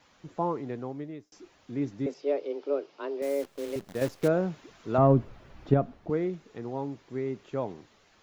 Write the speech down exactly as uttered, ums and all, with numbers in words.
found in the nominees list this year include Andre Philippe Desker, Lau Chiap Kway, and Wong Kwei Cheong.